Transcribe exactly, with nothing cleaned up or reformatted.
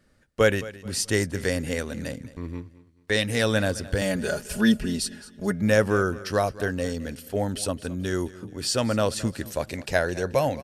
but it was stayed the Van Halen name. Mm-hmm. Van Halen as a band, a three-piece, would never drop their name and form something new with someone else who could fucking carry their bone.